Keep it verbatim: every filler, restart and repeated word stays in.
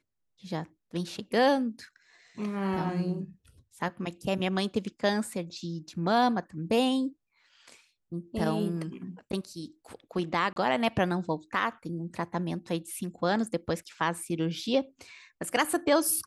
que já vem chegando. Ai. Então, sabe como é que é? Minha mãe teve câncer de, de mama também. Então, Eita. tem que cu- cuidar agora, né, para não voltar. Tem um tratamento aí de cinco anos depois que faz a cirurgia. Mas graças a Deus